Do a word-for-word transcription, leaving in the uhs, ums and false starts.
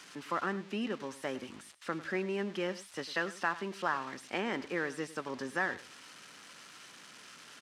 for unbeatable savings, from premium gifts to show-stopping flowers and irresistible dessert.